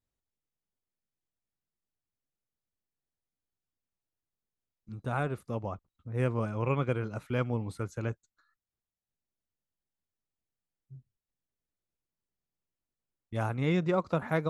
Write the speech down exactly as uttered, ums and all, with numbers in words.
انت عارف طبعا. هي بقى ورانا غير الافلام والمسلسلات؟ يعني هي دي اكتر حاجة